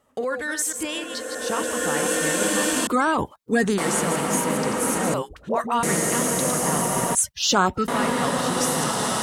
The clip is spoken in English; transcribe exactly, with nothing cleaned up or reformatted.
Order stage. Shopify is here to help you grow. Whether you're selling scented soap or offering outdoor outfits, Shopify helps you sell.